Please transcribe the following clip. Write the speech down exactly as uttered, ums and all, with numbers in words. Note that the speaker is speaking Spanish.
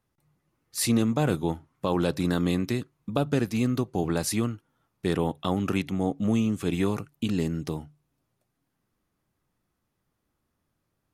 Sin embargo, paulatinamente va perdiendo población, pero a un ritmo muy inferior y lento.